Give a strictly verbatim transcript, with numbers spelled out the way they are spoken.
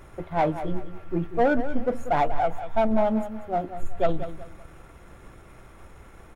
advertising referred to the site as Hanlan's Point Stadium.